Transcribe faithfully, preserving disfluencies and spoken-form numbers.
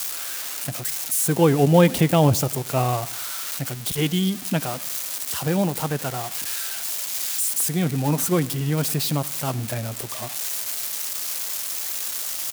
なんかすごい重い怪我をしたとか、なんか下痢、なんか食べ物食べたら次の日ものすごい下痢をしてしまったみたいなとか、